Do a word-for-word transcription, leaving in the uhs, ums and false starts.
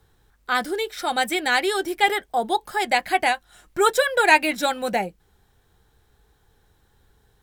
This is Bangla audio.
আধুনিক সমাজে নারী অধিকারের অবক্ষয় দেখাটা প্রচণ্ড রাগের জন্ম দেয়।